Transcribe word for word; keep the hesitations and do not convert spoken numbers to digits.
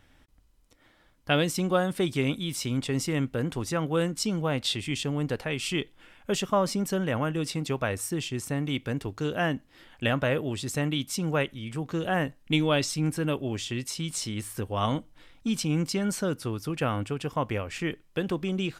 台湾新冠肺炎疫情呈现本土降温、境外持续升温的态势。二十号新增两万六千九百四十三例本土个案，两百五十三例境外移入个案，另外新增了五十七起死亡。疫情监测组组长周志浩表示，本土病例